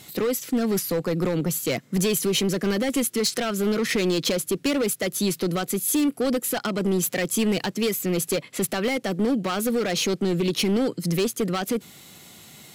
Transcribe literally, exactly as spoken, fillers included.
устройств на высокой громкости. В действующем законодательстве штраф за нарушение части первой статьи сто двадцать семь Кодекса об административной ответственности составляет одну базовую расчетную величину в двести двадцать